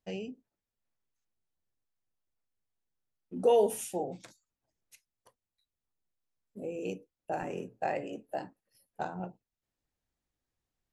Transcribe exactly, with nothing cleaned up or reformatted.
Aí. Golfo. Eita, eita, eita. Tá.